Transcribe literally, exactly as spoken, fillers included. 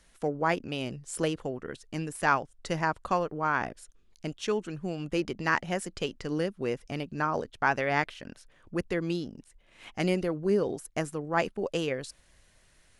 for white men, slaveholders in the South, to have colored wives and children whom they did not hesitate to live with and acknowledge by their actions, with their means, and in their wills as the rightful heirs